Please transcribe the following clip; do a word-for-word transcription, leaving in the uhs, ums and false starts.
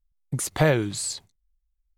expose